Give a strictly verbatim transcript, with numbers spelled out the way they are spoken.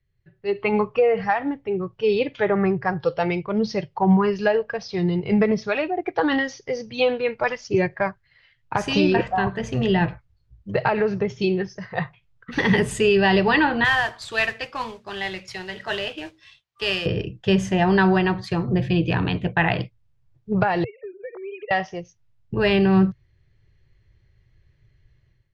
Te tengo que dejar, me tengo que ir, pero me encantó también conocer cómo es la educación en, en Venezuela y ver que también es, es bien, bien parecida acá, Sí, aquí bastante similar. a, a los vecinos. Sí, vale. Bueno, nada, suerte con, con la elección del colegio, que, que sea una buena opción definitivamente para él. Vale, mil gracias. Bueno,